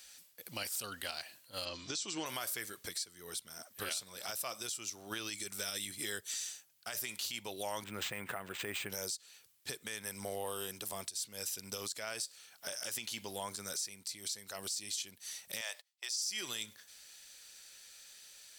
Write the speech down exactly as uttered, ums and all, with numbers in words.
my third guy. Um, this was one of my favorite picks of yours, Matt, personally. Yeah. I thought this was really good value here. I think he belonged in the same conversation as Pittman and Moore and Devonta Smith and those guys. I, I think he belongs in that same tier, same conversation. And his ceiling